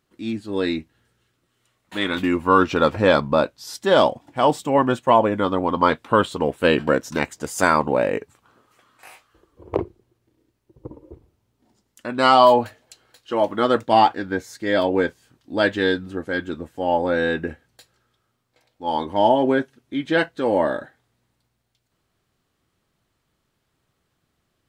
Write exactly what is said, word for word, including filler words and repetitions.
easily made a new version of him, but still, Hellstorm is probably another one of my personal favorites next to Soundwave. And now, show off another bot in this scale with Legends, Revenge of the Fallen, Long Haul with Ejector.